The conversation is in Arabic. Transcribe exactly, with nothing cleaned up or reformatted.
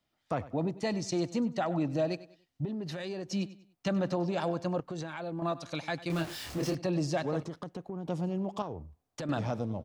طيب، وبالتالي سيتم تعويض ذلك بالمدفعية التي تم توضيحها وتمركزها على المناطق الحاكمة مثل تل الزعتر، والتي قد تكون هدفا للمقاومة تمام. في هذا الموقف